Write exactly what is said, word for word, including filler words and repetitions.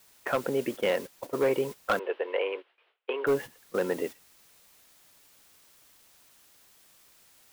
the company began operating under the name Inglis Limited.